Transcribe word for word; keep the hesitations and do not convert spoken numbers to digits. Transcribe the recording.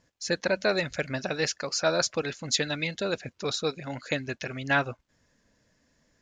Se trata de enfermedades causadas por el funcionamiento defectuoso de un gen determinado.